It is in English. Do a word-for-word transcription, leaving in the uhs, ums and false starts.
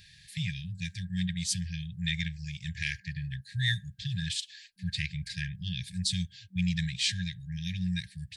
feel that they're going to be somehow negatively impacted in their career or punished for taking time off. And so we need to make sure that we're modeling that for